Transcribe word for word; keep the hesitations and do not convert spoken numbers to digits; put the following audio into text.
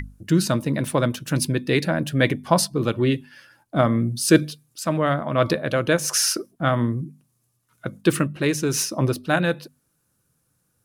do something and for them to transmit data and to make it possible that we um, sit somewhere on our de- at our desks um, at different places on this planet